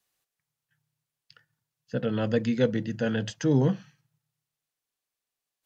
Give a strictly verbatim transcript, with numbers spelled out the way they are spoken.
Set another gigabit Ethernet two.